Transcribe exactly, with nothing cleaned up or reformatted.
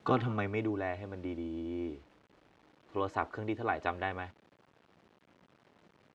ก็ทำไมไม่ดูแลให้มันดีๆโทรศัพท์เครื่องที่เท่าไหร่จำได้ไหม